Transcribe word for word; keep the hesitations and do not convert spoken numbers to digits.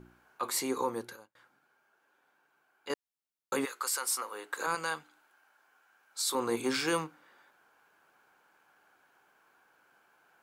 акселерометра. Это проверка сенсорного экрана, сонный режим,